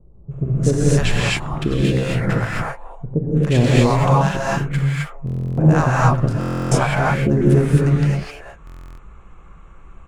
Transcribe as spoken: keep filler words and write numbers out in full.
The fish want to be here. The fish want that without them. I have to live with me.